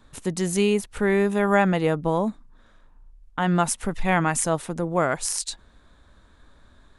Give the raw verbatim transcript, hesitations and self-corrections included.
If the disease prove irremediable, I must prepare myself for the worst.